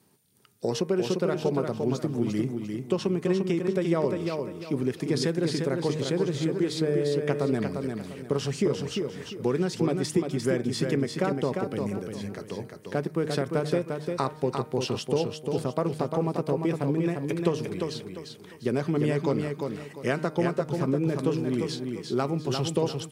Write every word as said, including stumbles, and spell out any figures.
Όσο περισσότερα κόμματα μπουν στην Βουλή, τόσο μικρή είναι και η πίτα για όλους. Οι βουλευτικές έδρες, οι τριακόσιες έδρες, οι οποίες κατανέμονται. Προσοχή όμως. Μπορεί να σχηματιστεί η κυβέρνηση και με κάτω από πενήντα τοις εκατό, κάτι που εξαρτάται από το ποσοστό που θα πάρουν τα κόμματα τα οποία θα μείνουν εκτός Βουλής. Για να έχουμε μια εικόνα. Εάν τα κόμματα που θα μείνουν εκτός Βουλής λάβουν ποσοστό